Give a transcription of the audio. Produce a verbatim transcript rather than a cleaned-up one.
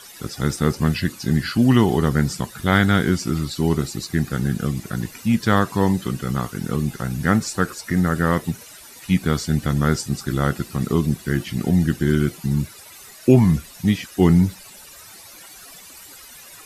Das heißt, als man schickt es in die Schule oder wenn es noch kleiner ist, ist es so, dass das Kind dann in irgendeine Kita kommt und danach in irgendeinen Ganztagskindergarten. Kitas sind dann meistens geleitet von irgendwelchen umgebildeten, um, nicht un,